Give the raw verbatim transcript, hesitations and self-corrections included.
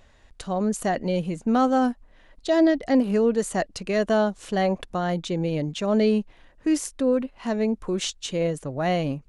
Tom sat near his mother. Janet and Hilda sat together, flanked by Jimmy and Johnny, who stood having pushed chairs away.